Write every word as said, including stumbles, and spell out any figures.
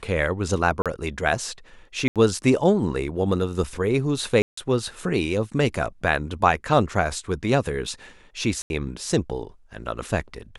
hair was elaborately dressed. She was the only woman of the three whose face was free of makeup, and by contrast with the others, she seemed simple and unaffected.